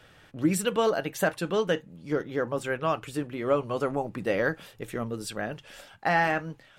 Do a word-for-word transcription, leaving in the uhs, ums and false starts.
reasonable and acceptable that your your mother-in-law and presumably your own mother won't be there if your own mother's around. Um,